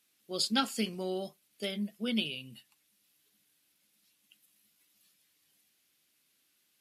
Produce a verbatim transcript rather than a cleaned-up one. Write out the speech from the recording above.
was nothing more than whinnying.